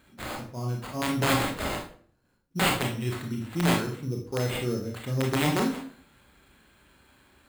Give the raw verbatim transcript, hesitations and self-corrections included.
Upon its conduct, nothing is to be feared from the pressure of external danger.